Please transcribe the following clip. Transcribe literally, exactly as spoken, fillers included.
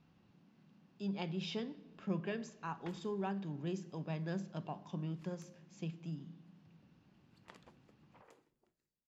In addition, programs are also run to raise awareness about commuters' safety.